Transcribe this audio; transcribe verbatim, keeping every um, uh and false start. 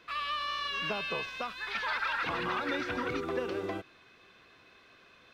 だとさ。甘飯と言ったら